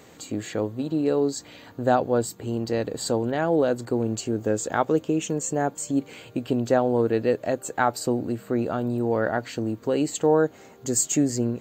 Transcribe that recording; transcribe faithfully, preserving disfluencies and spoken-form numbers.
to show videos that was painted. So now let's go into this application, Snapseed. You can download it. It's absolutely free on your actually Play Store. Just choosing